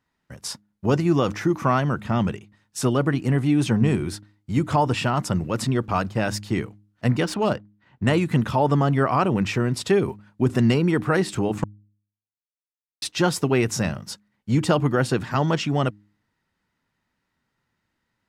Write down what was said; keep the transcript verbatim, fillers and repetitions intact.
Whether you love true crime or comedy, celebrity interviews or news, you call the shots on what's in your podcast queue. And guess what? Now you can call them on your auto insurance too with the Name Your Price tool from It's just the way it sounds. You tell Progressive how much you want to